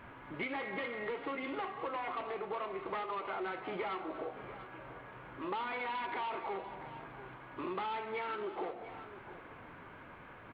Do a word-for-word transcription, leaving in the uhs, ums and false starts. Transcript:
dina jëñ nga sori lépp loo xam ne du borom bi subhanahu wa taala ci jaamu ko mbaa yaakaar ko mbaa ñaan ko